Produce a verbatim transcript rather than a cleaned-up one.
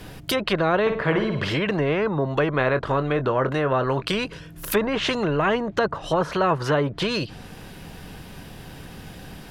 के किनारे खड़ी भीड़ ने मुंबई मैराथन में दौड़ने वालों की फिनिशिंग लाइन तक हौसला अफजाई की।